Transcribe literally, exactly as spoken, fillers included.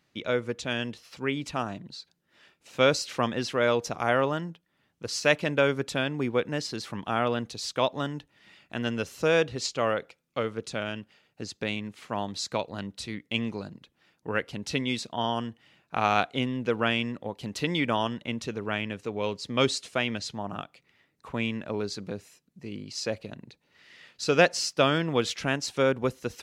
be overturned three times. First from Israel to Ireland. The second overturn we witness is from Ireland to Scotland. And then the third historic overturn has been from Scotland to England, where it continues on uh, in the reign, or continued on into the reign of the world's most famous monarch, Queen Elizabeth the Second. So that stone was transferred with the